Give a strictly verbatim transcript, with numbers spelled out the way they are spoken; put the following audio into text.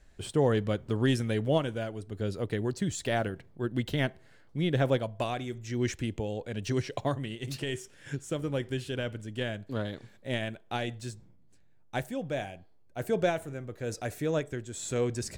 the story. But the reason they wanted that was because, okay, we're too scattered. We're, we can't, we need to have like a body of Jewish people and a Jewish army in case something like this shit happens again. Right. And I just, I feel bad. I feel bad for them because I feel like they're just so dis-